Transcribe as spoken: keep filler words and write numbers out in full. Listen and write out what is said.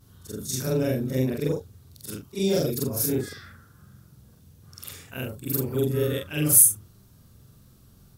ちょっと時間がみたいんだけど、ちょっと言いながらいつも忘れるんですよ。あの、いつもコメントであります。